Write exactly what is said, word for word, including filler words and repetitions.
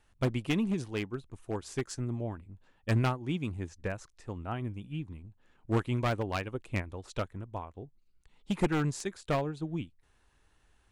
By beginning his labors before six in the morning, and not leaving his desk till nine in the evening, working by the light of a candle stuck in a bottle, he could earn six dollars a week.